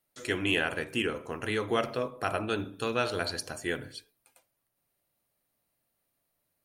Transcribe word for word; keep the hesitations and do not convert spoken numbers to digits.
que unía Retiro con Río Cuarto parando en todas las estaciones.